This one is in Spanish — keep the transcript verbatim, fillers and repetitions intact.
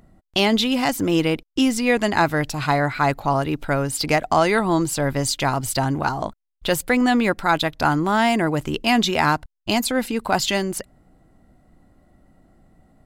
Angie has made it easier than ever to hire high-quality pros to get all your home service jobs done well. Just bring them your project online or with the Angie app, answer a few questions,